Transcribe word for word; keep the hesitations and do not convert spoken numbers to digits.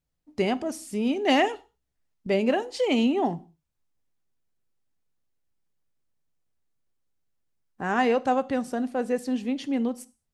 Tempo assim, né? Bem grandinho. Ah, eu tava pensando em fazer assim uns vinte minutos